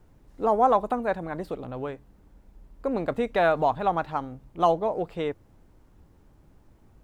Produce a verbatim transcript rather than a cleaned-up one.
เราว่าเราก็ตั้งใจทำงานที่สุดแล้วนะเว้ยก็เหมือนกับที่แกบอกให้เรามาทำเราก็โอเค